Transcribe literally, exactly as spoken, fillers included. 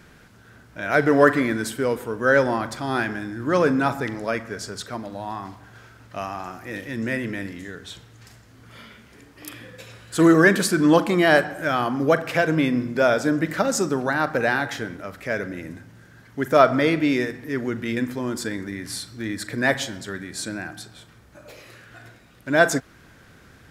And I've been working in this field for a very long time, and really nothing like this has come along uh, in, in many, many years. So we were interested in looking at um, what ketamine does, and because of the rapid action of ketamine, we thought maybe it, it would be influencing these, these connections or these synapses. And that's